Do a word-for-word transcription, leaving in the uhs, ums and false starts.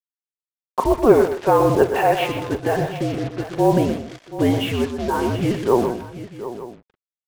Cooper found a passion for dancing and performing when she was nine years old.